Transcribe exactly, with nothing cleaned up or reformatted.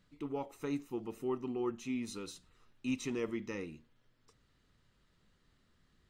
to walk faithful before the Lord Jesus each and every day.